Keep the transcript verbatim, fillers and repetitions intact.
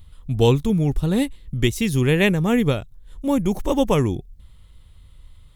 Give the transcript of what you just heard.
বলটো মোৰ ফালে বেছি জোৰেৰে নেমাৰিবা। মই দুখ পাব পাৰোঁ।